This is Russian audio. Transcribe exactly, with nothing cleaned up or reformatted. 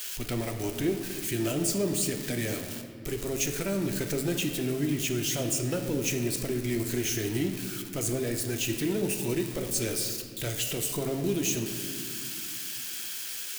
Потом работаю в финансовом секторе. При прочих равных это значительно увеличивает шансы на получение справедливых решений, позволяет значительно ускорить процесс. Так что в скором будущем